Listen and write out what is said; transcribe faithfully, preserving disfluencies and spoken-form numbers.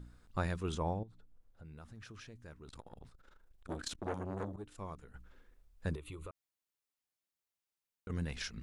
I have resolved, and nothing shall shake that resolve, to explore no whit farther, and if you value determination,